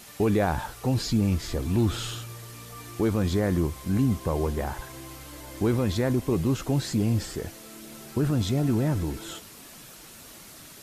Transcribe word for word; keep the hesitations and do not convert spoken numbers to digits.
Olhar, consciência, luz. O Evangelho limpa o olhar. O Evangelho produz consciência. O Evangelho é luz.